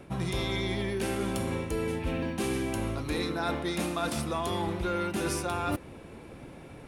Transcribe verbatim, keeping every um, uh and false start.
Here, I may not be much longer this afternoon.